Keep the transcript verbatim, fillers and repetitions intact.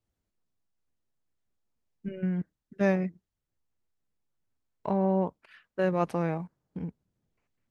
음, 네. 어, 네, 맞아요. 음.